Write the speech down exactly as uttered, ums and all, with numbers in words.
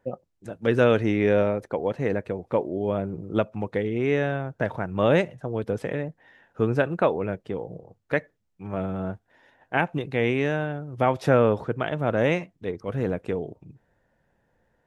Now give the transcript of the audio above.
Dạ. Dạ, bây giờ thì ờ, cậu có thể là kiểu cậu ờ, lập một cái ờ, tài khoản mới ấy, xong rồi tớ sẽ hướng dẫn cậu là kiểu cách mà áp những cái ờ, voucher khuyến mãi vào đấy để có thể là kiểu